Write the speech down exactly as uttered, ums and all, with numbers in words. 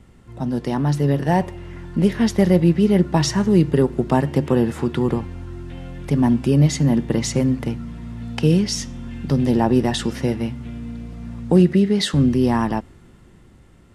Cuando te amas de verdad, dejas de revivir el pasado y preocuparte por el futuro. Te mantienes en el presente, que es donde la vida sucede. Hoy vives un día a la vez.